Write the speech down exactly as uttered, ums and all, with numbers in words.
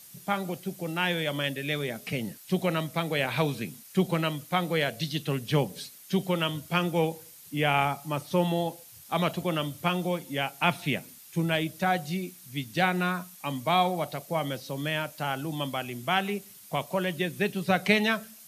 Mpango tuko nayo ya maendeleo ya Kenya. Tuko na mpango ya housing, tuko na mpango ya digital jobs, tuko na mpango ya masomo ama tuko na mpango ya afya. Tunahitaji vijana ambao watakuwa wamesomea taaluma mbalimbali kwa colleges zetu za Kenya